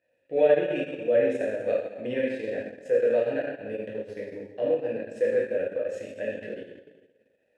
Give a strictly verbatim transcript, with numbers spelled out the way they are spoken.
ꯄꯨꯋꯥꯔꯤꯒꯤ ꯋꯥꯔꯤ ꯁꯥꯅꯕ ꯃꯤꯑꯣꯏꯁꯤꯡꯅ ꯁꯇꯚꯥꯍꯅ ꯅꯤꯡꯊꯧꯁꯤꯡꯕꯨ ꯑꯃꯨꯛ ꯍꯟꯅ ꯁꯦꯝꯒꯠꯅꯔꯛꯄ ꯑꯁꯤ ꯑꯅꯤ ꯊꯣꯛꯏ꯫